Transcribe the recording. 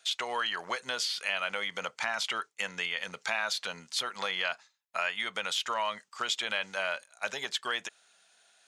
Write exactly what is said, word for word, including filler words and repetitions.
story, your witness, and I know you've been a pastor in the in the past, and certainly uh, uh, you have been a strong Christian, and uh, I think it's great that